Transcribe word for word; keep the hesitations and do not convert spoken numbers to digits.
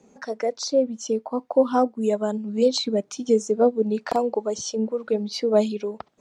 aka gace bikekwa ko haguye abantu benshi batigeze baboneka ngo bashyingurwe mu cyubahiro.